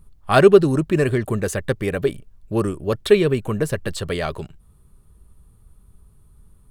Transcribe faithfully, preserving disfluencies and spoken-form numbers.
அறுபது உறுப்பினர்கள் கொண்ட சட்டப்பேரவை ஒரு ஒற்றையவை கொண்ட சட்டசபையாகும்.